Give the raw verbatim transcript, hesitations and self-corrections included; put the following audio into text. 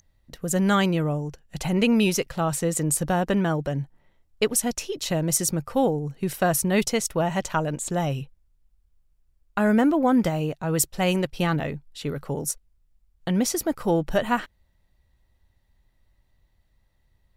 was a nine-year-old attending music classes in suburban Melbourne. It was her teacher, Missus McCall, who first noticed where her talents lay. "I remember one day I was playing the piano," she recalls, "and Missus McCall put her